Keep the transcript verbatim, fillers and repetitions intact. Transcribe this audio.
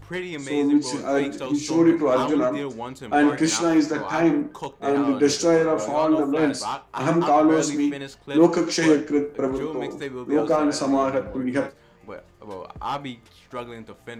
pretty amazing. So bro. Uh, he showed it to Arjuna, and Krishna is the time and the destroyer of all the worlds. Aham kalosmi lokakshaya krit prabhuto lokan samahat puniyat. Well, I'll be struggling to finish.